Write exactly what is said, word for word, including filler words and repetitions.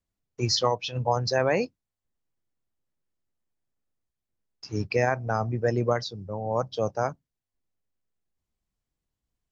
तीसरा ऑप्शन कौन सा है भाई? ठीक है यार, नाम भी पहली बार सुन रहा हूँ। और चौथा?